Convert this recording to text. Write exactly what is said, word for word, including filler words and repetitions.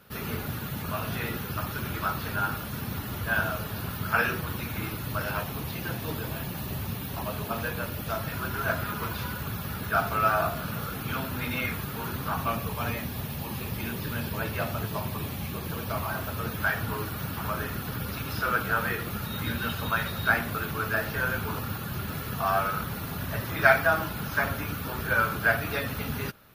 মানুষের স্বাস্থ্যবিধি মানছে না, ঘাড়ের উপর দিকে বাজার হাট করছি, এটা চলবে না। আমার দোকানদার তাদের অ্যাপিল করছি যে আপনারা নিয়ম মেনে করুন, আপনার দোকানে বলছেন বিরোধী মানে সবাইকে আপনাদের সম্পর্কে কী করতে হবে তা নয়, আপনাদের টাইম করুন। আমাদের চিকিৎসকরা যেভাবে বিভিন্ন সময় টাইম করে করে দেয় সেভাবে করুন। আর actually random sampling rapid antigen test